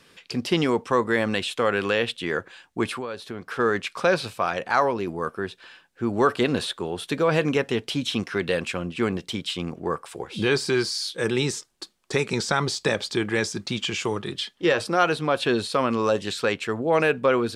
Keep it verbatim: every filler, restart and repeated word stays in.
continue a program they started last year, which was to encourage classified hourly workers who work in the schools to go ahead and get their teaching credential and join the teaching workforce. This is at least taking some steps to address the teacher shortage. Yes, not as much as some in the legislature wanted, but it was